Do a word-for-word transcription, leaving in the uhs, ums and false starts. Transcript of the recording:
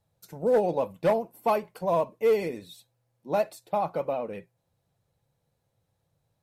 The rule of Don't Fight Club is, let's talk about it.